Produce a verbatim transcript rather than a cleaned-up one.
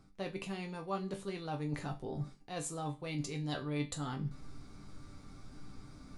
They became a wonderfully loving couple, as love went in that rude time.